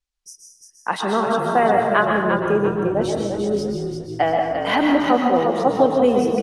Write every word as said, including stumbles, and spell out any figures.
عشان أعرف فعلًا أعمل maintain الconnection فيه آآ أهم خطوة والخطوة الbasic